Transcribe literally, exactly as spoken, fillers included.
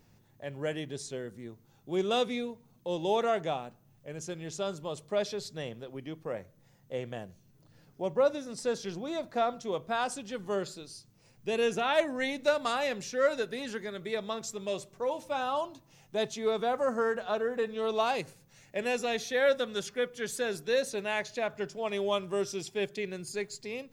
and ready to serve you. We love you, O Lord our God, and it's in your Son's most precious name that we do pray. Amen. Well, brothers and sisters, we have come to a passage of verses that as I read them, I am sure that these are going to be amongst the most profound that you have ever heard uttered in your life. And as I share them, the Scripture says this in Acts chapter twenty-one, verses fifteen and sixteen.